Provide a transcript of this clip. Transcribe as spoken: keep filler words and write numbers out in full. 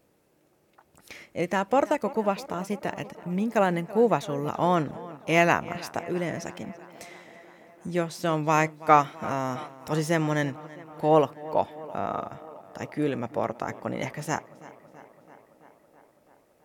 Eli tämä portaikko kuvastaa sitä, että minkälainen kuva sulla on elämästä yleensäkin. Jos se on vaikka äh, tosi semmoinen kolkko äh, tai kylmä portaikko, niin ehkä sä